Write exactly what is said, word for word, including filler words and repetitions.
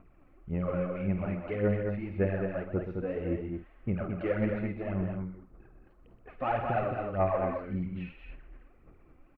You know what I mean? Like, guarantee them, like, let's say, you know, guarantee them five thousand dollars each